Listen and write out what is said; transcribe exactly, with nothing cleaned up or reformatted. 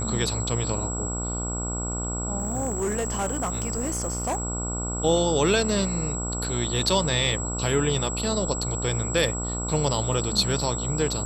그게 장점이더라고. 어, 원래 다른 악기도 음. 했었어? 어, 원래는 그 예전에 막 바이올린이나 피아노 같은 것도 했는데 그런 건 아무래도 집에서 하기 힘들잖아.